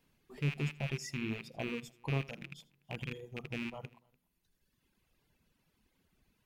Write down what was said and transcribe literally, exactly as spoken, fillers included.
objetos parecidos a los crótalos alrededor del marco.